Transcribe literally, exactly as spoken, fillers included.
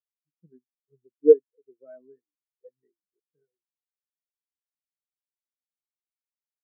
with the bridge of the violin bending the sound.